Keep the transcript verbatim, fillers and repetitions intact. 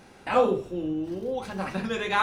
เอ้าโหขนาดนั้นเลยนะครับ